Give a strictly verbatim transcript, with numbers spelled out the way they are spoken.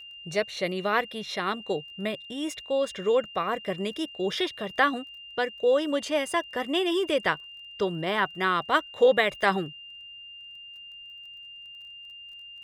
जब शनिवार की शाम को मैं ईस्ट कोस्ट रोड पार करने की कोशिश करता हूँ पर कोई मुझे ऐसा करने नहीं देता तो मैं अपना आपा खो बैठता हूँ।